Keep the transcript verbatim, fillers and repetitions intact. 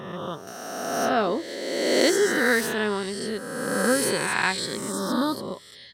Oh, this is the verse that I wanted to. Verses actually.